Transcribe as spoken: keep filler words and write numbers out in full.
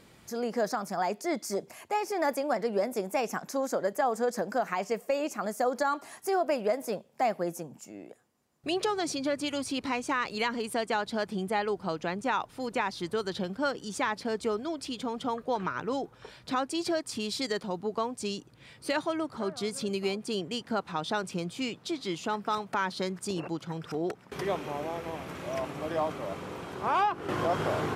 是立刻上前来制止，但是呢，尽管这远警在场出手的轿车乘客还是非常的嚣张，最后被远警带回警局。 民众的行车记录器拍下一辆黑色轿车停在路口转角，副驾驶座的乘客一下车就怒气冲冲过马路，朝机车骑士的头部攻击。随后路口执勤的远警立刻跑上前去制止双方发生进一步冲突。你敢跑吗？啊，我撩手。啊，撩手。